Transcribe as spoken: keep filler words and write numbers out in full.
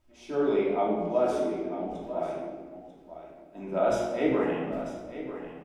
Surely I will bless you, I will bless you, and thus Abraham, thus Abraham